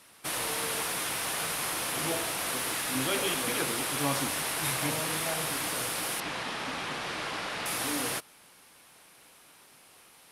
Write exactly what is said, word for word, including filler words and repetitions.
意外と言ってるやつおとなしいんですよ。